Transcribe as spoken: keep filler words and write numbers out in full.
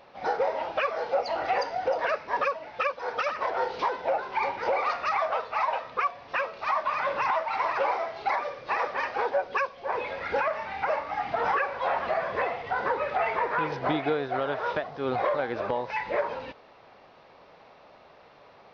His beagle is rather fat too, like his balls.